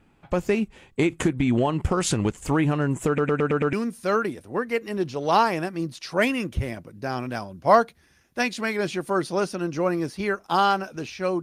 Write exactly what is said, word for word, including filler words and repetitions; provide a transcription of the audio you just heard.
It could be one person with three hundred thirty. June thirtieth. We're getting into July, and that means training camp down in Allen Park. Thanks for making us your first listen and joining us here on the show